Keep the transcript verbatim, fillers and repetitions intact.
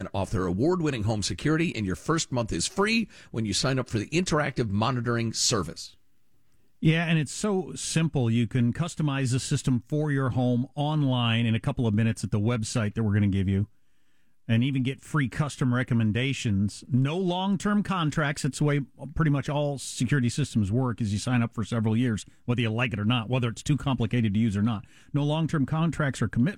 off their award-winning home security, and your first month is free when you sign up for the interactive monitoring service. Yeah, and it's so simple. You can customize the system for your home online in a couple of minutes at the website that we're going to give you, and even get free custom recommendations. No long-term contracts. That's the way pretty much all security systems work, is you sign up for several years, whether you like it or not, whether it's too complicated to use or not. No long-term contracts or commitments.